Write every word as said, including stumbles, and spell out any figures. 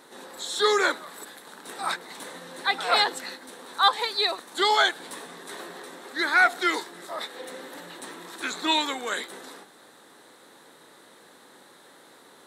Shoot him! I can't. I'll hit you. Do it! You have to. There's no other way.